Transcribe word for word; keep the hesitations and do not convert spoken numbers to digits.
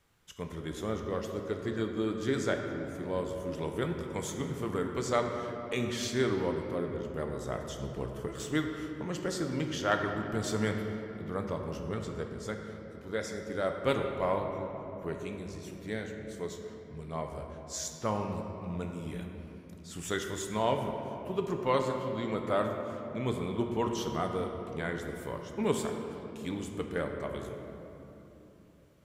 As contradições, gosto da cartilha de Žižek, o filósofo esloveno que conseguiu em fevereiro passado encher o Auditório das Belas Artes no Porto. Foi recebido como uma espécie de Mick Jagger do pensamento e durante alguns momentos até pensei que pudessem tirar para o palco cuequinhas e sutiãs, como se fosse uma nova Stone Mania. Se o seis fosse nove, tudo a propósito de uma tarde numa zona do Porto chamada Pinhais da Foz. No meu saco, quilos de papel, talvez um.